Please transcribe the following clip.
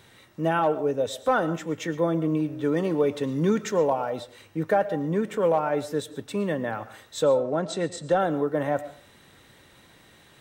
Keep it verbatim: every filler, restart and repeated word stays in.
Now with a sponge, which you're going to need to do anyway to neutralize, you've got to neutralize this patina now. So once it's done, we're going to have